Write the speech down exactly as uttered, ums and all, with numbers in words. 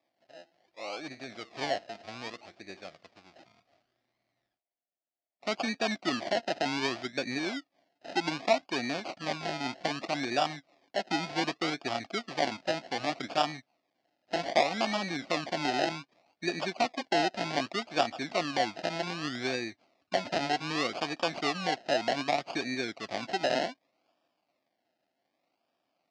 어, 우리도 이거 들어왔고 경로를 밟게 되지 않을까 싶습니다. Sau tâm kiểm soát và phòng ngừa dịch bệnh nữ, sự bùng phát của MERS năm hai nghìn không trăm mười lăm đã khiến giê đê pê của Hàn Quốc giảm không phẩy hai phần trăm. Tháng sáu năm hai nghìn không trăm mười lăm, lượng du khách quốc tế thăm Hàn Quốc giảm xuống còn bảy trăm năm mươi nghìn người, tăng khoảng một nửa so với con số một phẩy ba mươi ba triệu người của tháng trước đó.